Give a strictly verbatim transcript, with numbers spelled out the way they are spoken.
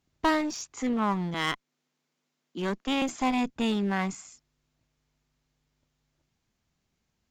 般質問が予定されています。